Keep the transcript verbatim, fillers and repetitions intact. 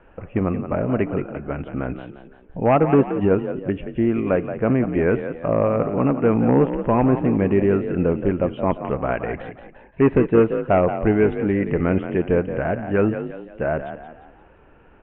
for human biomedical advancements. Water-based gels, which feel like gummy bears, are one of the most promising materials in the field of soft probiotics. Researchers have previously demonstrated that gels that